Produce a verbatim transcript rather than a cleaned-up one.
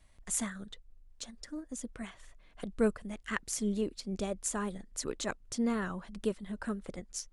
A sound, gentle as a breath, had broken that absolute and dead silence which up to now had given her confidence.